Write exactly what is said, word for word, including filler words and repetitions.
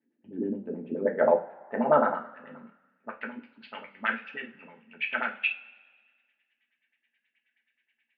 Entendi, legal. Tem uma, eh, uma transcrição aqui mais de de de diferente.